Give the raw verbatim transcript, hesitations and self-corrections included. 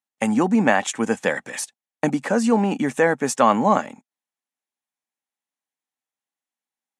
and you'll be matched with a therapist. And because you'll meet your therapist online,